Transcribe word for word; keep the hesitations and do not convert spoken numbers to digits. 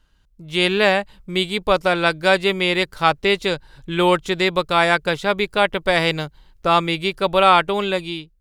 जेल्लै मिगी पता लग्गा जे मेरे खाते च लोड़चदे बकाए कशा बी घट्ट पैहे न तां मिगी घबराट होन लगी।